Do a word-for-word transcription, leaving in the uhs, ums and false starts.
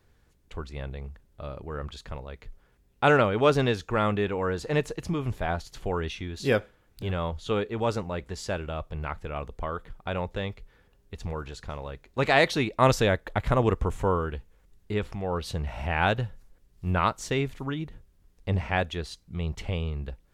towards the ending, uh, where I'm just kind of like, I don't know, it wasn't as grounded or as, and it's it's moving fast. It's four issues. Yeah. You know, so it wasn't like this set it up and knocked it out of the park, I don't think. It's more just kind of like, like I actually, honestly, I, I kind of would have preferred if Morrison had not saved Reed and had just maintained